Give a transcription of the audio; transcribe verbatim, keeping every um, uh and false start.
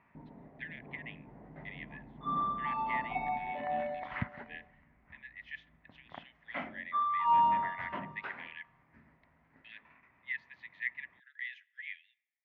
they're not getting any of this. They're not getting uh, the source of it. And it's just, it's just so frustrating to me as I sit here and actually think about it. But yes, this executive order is real.